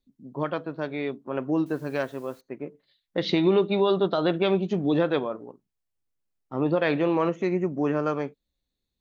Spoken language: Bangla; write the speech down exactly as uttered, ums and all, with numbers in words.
ঘটাতে থাকে, মানে বলতে থাকে আশেপাশ থেকে। তা সেগুলো কি বলতো, তাদেরকে আমি কিছু বোঝাতে পারবো না। আমি ধর একজন মানুষকে কিছু বোঝালাম,